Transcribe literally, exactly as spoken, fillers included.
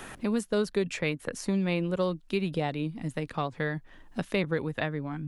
It was those good traits that soon made little Giddy Gaddy, as they called her, a favorite with everyone.